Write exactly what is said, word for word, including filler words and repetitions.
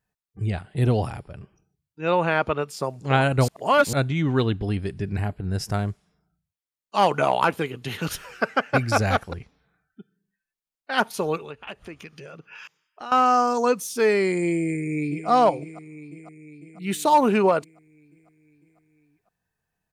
Yeah, it'll happen. It'll happen at some point. I don't. Plus, uh, do you really believe it didn't happen this time? Oh, no, I think it did. Exactly. Absolutely, I think it did. Uh, let's see. Oh, you saw who... Uh,